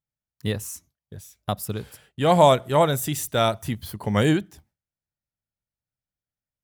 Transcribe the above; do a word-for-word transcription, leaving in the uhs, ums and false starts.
Yes, yes. Absolut. Jag har, jag har en sista tips för att komma ut.